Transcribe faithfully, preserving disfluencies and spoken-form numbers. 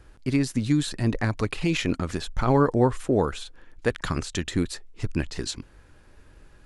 It is the use and application of this power or force that constitutes hypnotism.